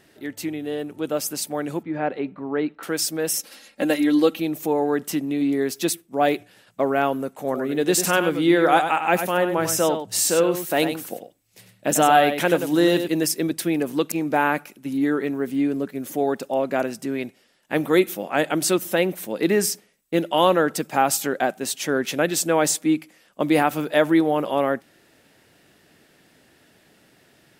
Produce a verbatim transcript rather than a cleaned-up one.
You're tuning in with us this morning. I hope you had a great Christmas and that you're looking forward to New Year's just right around the corner. You know, this time of year, I, I find myself so thankful as I kind of live in this in-between of looking back the year in review and looking forward to all God is doing. I'm grateful. I, I'm so thankful. It is an honor to pastor at this church, and I just know I speak on behalf of everyone on our